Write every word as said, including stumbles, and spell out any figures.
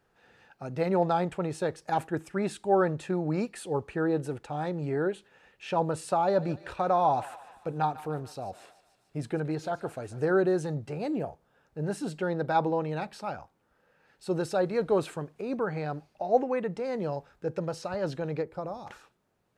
Uh, Daniel nine twenty-six, after three score and two weeks, or periods of time, years, shall Messiah be cut off, but not for himself. He's going to be a sacrifice. There it is in Daniel. And this is during the Babylonian exile. So this idea goes from Abraham all the way to Daniel that the Messiah is going to get cut off.